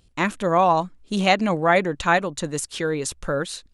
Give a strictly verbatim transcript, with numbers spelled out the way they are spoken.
After all, he had no right or title to this curious purse.